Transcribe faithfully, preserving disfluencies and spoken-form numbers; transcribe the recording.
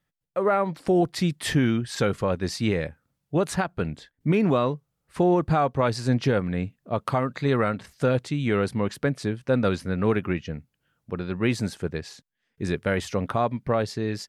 Around forty-two so far this year. What's happened? Meanwhile, forward power prices in Germany are currently around thirty euros more expensive than those in the Nordic region. What are the reasons for this? Is it very strong carbon prices?